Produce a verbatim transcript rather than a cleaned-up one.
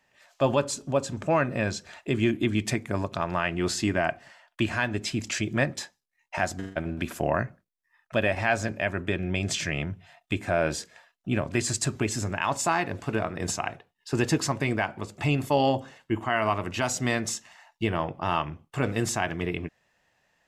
But what's what's important is if you if you take a look online, you'll see that behind the teeth treatment has been done before, but it hasn't ever been mainstream because, you know, they just took braces on the outside and put it on the inside. So they took something that was painful, required a lot of adjustments, you know, um, put it on the inside and made it even.